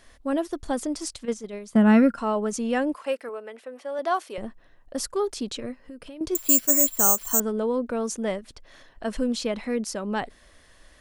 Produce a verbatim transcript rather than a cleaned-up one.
One of the pleasantest visitors that I recall was a young Quaker woman from Philadelphia, a school teacher who came to see for herself how the Lowell girls lived, of whom she had heard so much.